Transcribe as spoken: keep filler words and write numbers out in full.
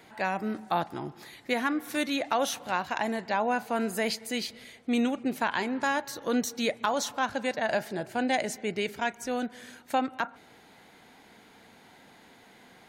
Abgabenordnung. Wir haben für die Aussprache eine Dauer von sechzig Minuten vereinbart, und die Aussprache wird eröffnet von der S P D-Fraktion, vom Ab